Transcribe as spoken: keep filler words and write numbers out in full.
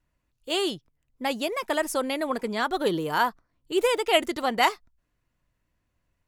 ஏய், நான் என்ன கலர் சொன்னேன்னு உனக்கு ஞாபகம் இல்லையா? இத எதுக்கு எடுத்துட்டு வந்த?